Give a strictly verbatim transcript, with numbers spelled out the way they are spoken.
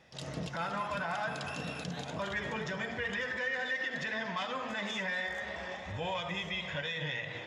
कानों पर हाथ और बिल्कुल जमीन पे लेट गए हैं, लेकिन जिन्हें मालूम नहीं है वो अभी भी खड़े हैं।